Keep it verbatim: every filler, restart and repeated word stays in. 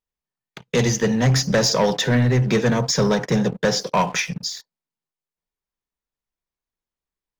It is the next best alternative given up selecting the best options.